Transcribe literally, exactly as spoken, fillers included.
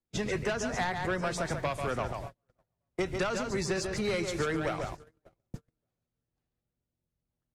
It doesn't act very much like a buffer at all. It doesn't resist pH very well.